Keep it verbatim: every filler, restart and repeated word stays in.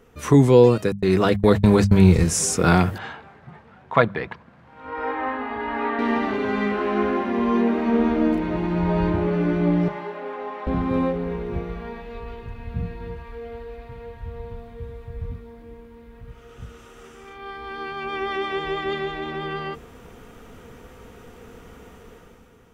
approval, that they like working with me is uh, quite big.